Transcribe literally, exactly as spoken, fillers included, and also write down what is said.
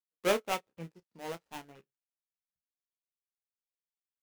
broke up into smaller families.